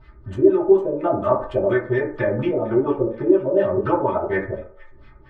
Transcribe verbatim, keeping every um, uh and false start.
જે લોકો તેમના નખ ચલાવે છે તેમની આંગળીઓ પ્રત્યે મને અણગમો લાગે છે.